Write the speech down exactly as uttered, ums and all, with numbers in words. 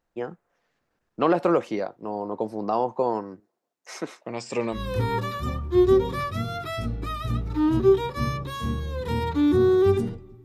No la astrología, no, no confundamos con... con astronomía.